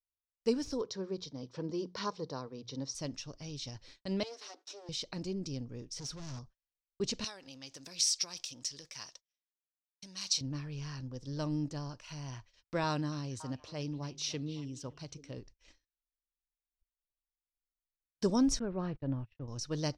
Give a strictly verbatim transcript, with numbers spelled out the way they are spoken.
They were thought to originate from the Pavlodar region of Central Asia and may have had Jewish and Indian roots as well, which apparently made them very striking to look at. Imagine Marianne with long dark hair, brown eyes and a plain white chemise or petticoat. The ones who arrived on our shores were led